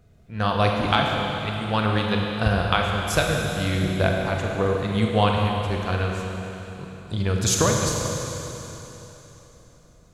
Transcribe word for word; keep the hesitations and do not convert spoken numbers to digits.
not like the iPhone, and you want to read the uh, iPhone seven review that Patrick wrote, and you want him to kind of, you know, destroy this book.